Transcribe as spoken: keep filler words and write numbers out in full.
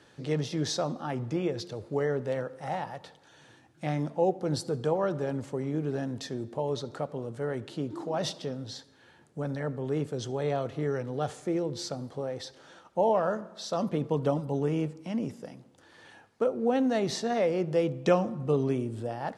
gives you some idea as to where they're at, and opens the door then for you to then to pose a couple of very key questions when their belief is way out here in left field someplace. Or some people don't believe anything. But when they say they don't believe that,